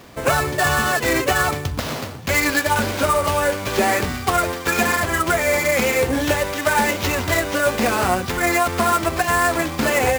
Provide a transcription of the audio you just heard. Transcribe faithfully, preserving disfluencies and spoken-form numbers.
These are so Lord, send forth the latter rain. Let your righteousness, O God, spring up on the barren land.